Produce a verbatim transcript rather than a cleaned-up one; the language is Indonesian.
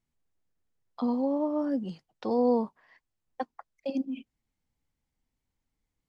Oh gitu. Takut sih ini.